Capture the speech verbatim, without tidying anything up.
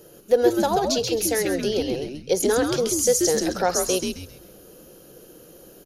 The mythology concerning D N A is not consistent across the